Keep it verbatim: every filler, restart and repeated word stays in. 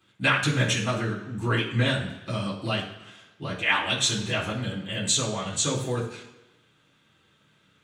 Not to mention other great men uh, like, like Alex and Devin and, and so on and so forth.